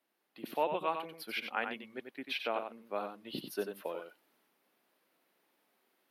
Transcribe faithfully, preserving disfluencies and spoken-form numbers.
Die Vorberatung zwischen einigen Mitgliedstaaten war nicht sinnvoll.